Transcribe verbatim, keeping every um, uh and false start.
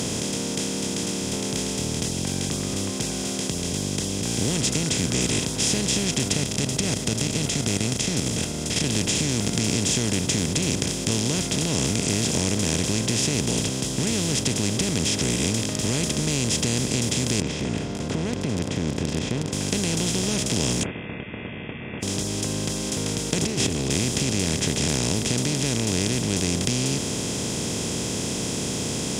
Once intubated, sensors detect the depth of the intubating tube. Should the tube be inserted too deep, the left lung is automatically disabled, realistically demonstrating right mainstem intubation. Correcting the tube position enables the left lung. Additionally, pediatric Hal can be ventilated with a B